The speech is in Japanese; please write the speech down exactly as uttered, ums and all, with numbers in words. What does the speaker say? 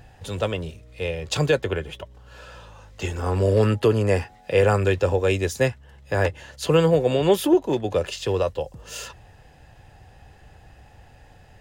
そのために、えー、ちゃんとやってくれる人っていうのはもう本当にね選んどいた方がいいですね。はい、それの方がものすごく僕は貴重だと